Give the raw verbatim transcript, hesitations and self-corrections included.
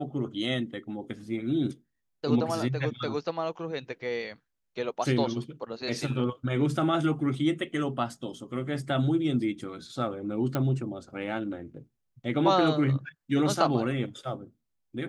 como crujiente, como que se siente, ¿Te como gusta que se más, la- te, siente gu- te más. gusta más lo crujiente que, que lo Sí, me pastoso, gusta. por así decirlo? Exacto, me gusta más lo crujiente que lo pastoso. Creo que está muy bien dicho eso, ¿sabes? Me gusta mucho más realmente. Es como que lo Bueno, crujiente yo lo no está mal. saboreo, ¿sabes?